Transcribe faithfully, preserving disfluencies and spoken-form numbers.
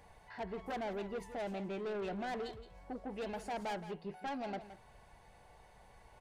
havikuwa na rejista ya maendeleo ya mali, huku vyama saba vikifanya